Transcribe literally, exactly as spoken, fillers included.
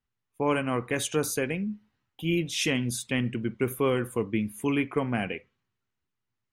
For an orchestra setting, keyed shengs tend to be preferred for being fully chromatic.